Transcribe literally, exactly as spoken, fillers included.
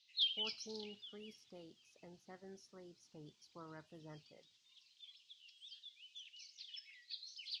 Fourteen free states and seven slave states were represented.